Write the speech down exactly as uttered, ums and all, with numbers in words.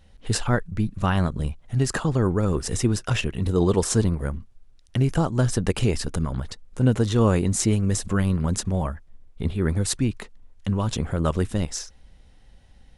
His heart beat violently, and his color rose as he was ushered into the little sitting room, and he thought less of the case at the moment than of the joy in seeing Miss Vrain once more, in hearing her speak, and watching her lovely face.